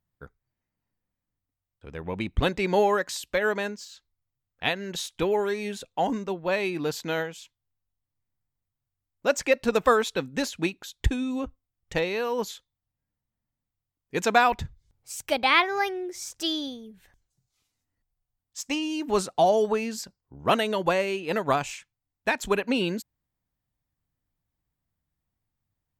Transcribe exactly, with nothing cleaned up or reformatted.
So there will be plenty more experiments and stories on the way, listeners. Let's get to the first of this week's two tales. It's about Skedaddling Steve. Steve was always running away in a rush. That's what it means